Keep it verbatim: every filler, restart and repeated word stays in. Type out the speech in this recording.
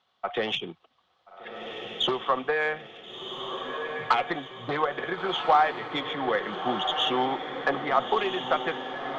attention. So from there, I think they were the reasons why the curfew were imposed. So, and we had already started